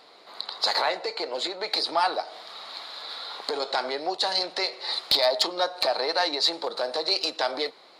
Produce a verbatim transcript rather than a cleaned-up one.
Sacar a gente que no sirve y que es mala. Pero también mucha gente que ha hecho una carrera y es importante allí, y también